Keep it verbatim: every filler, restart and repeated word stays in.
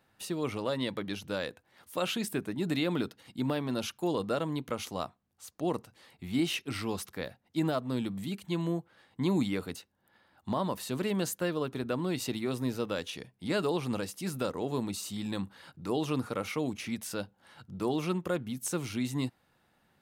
Всего желание побеждает. Фашисты-то не дремлют, и мамина школа даром не прошла. Спорт – вещь жесткая, и на одной любви к нему не уехать. Мама все время ставила передо мной серьезные задачи. Я должен расти здоровым и сильным, должен хорошо учиться, должен пробиться в жизни.